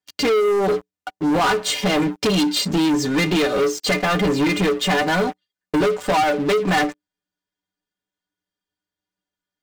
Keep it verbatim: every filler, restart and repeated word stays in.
to watch him teach these videos, check out his YouTube channel. Look for Big Mac.